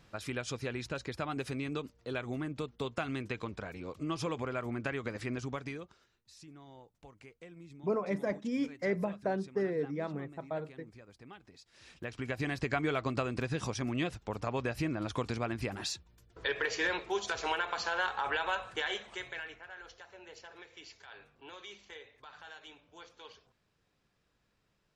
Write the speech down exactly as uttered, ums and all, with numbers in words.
Las filas socialistas que estaban defendiendo el argumento totalmente contrario. No solo por el argumentario que defiende su partido, sino porque él mismo... Bueno, es aquí es bastante, digamos, esta parte... Que ha anunciado este martes. La explicación a este cambio la ha contado en trece José Muñoz, portavoz de Hacienda en las Cortes Valencianas. El presidente Puig la semana pasada hablaba que hay que penalizar a los que hacen desarme fiscal. No dice bajada de impuestos...